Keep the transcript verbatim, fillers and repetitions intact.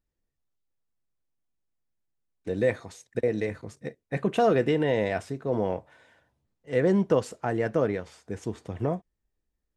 De lejos, de lejos. He he escuchado que tiene así como eventos aleatorios de sustos, ¿no?